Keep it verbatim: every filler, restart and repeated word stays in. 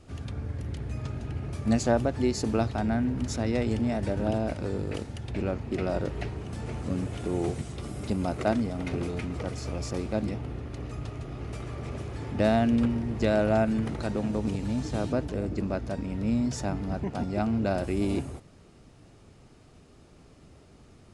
Nah sahabat, di sebelah kanan saya ini adalah pilar-pilar uh, untuk jembatan yang belum terselesaikan ya. Dan jalan Kadongdong ini sahabat, uh, jembatan ini sangat panjang dari